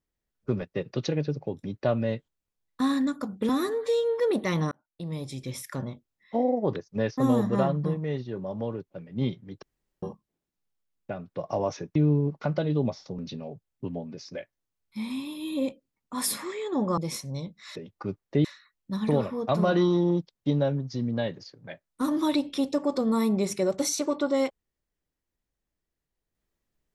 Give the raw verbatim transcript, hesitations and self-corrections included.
含めて、どちらかというと、こう、見た目、ああ、なんかブランディングみたいなイメージですかね。そうですね。そのうん、うん、ブランドイうん。メージを守るために、見た目をちゃんと合わせていう、簡単に言うと、まあ、その感じの部門ですね。へえ、あ、そういうのがですね。で、いくっていう、なるそうなんです。あんまりほど。聞き馴染みないですよね。あんまり聞いたことないんですけど、私仕事で